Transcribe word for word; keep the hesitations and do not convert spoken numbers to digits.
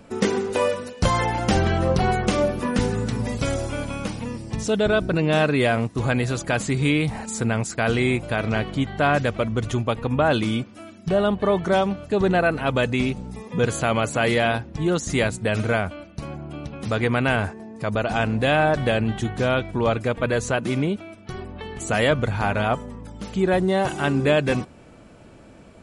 Saudara pendengar yang Tuhan Yesus kasihi, senang sekali karena kita dapat berjumpa kembali dalam program Kebenaran Abadi bersama saya, Yosias Dandra. Bagaimana kabar Anda dan juga keluarga pada saat ini? Saya berharap kiranya Anda dan